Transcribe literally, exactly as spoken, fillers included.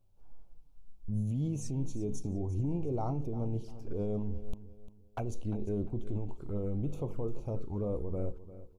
wie sind sie jetzt wohin gelangt, wenn man nicht ähm, alles ge äh, gut genug äh, mitverfolgt hat oder, oder